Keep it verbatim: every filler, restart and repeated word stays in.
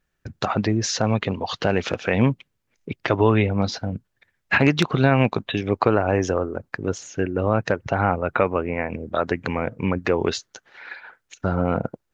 تحضير السمك المختلفة، فاهم؟ الكابوريا مثلا. الحاجات دي كلها ما كنتش باكلها، عايز اقول لك، بس اللي هو اكلتها على كبر يعني بعد الج- ما ما اتجوزت.